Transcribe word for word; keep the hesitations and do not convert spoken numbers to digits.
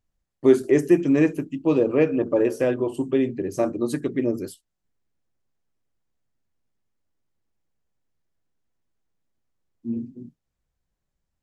Pues este, tener este tipo de red me parece algo súper interesante. No sé qué opinas de eso. Ujú.